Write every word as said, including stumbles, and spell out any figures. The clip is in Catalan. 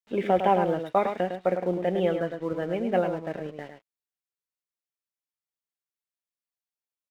Li faltaven les forces per contenir el desbordament de la maternitat.